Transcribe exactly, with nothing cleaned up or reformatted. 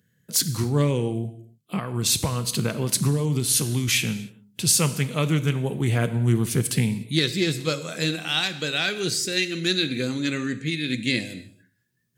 Let's grow our response to that. Let's grow the solution to something other than what we had when we were fifteen. Yes, yes, but and I but I was saying a minute ago, I'm going to repeat it again.